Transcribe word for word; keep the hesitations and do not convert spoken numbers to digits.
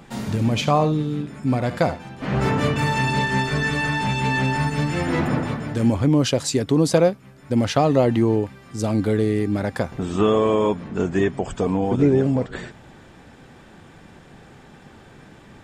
د مشال مرکه د مهمو شخصیتونو سره د مشال رادیو ځانګړې مرکه. زه د دې پښتنو د عمر